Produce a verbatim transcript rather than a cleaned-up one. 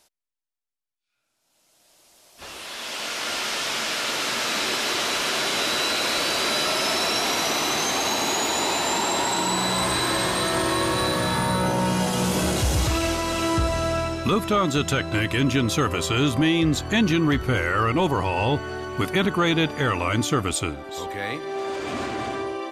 Lufthansa Technik Engine Services means engine repair and overhaul with integrated airline services. Okay.